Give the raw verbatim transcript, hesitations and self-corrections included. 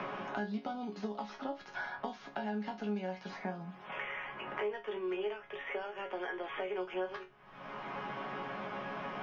Libanon zo afstraft, of um, gaat er meer achter schuil? Ik denk dat er meer achter schuil gaat en, en dat zeggen ook heel veel